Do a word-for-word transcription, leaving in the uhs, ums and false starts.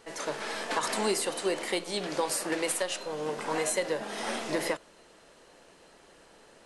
Être partout et surtout être crédible dans le message qu'on qu'on essaie de, de faire.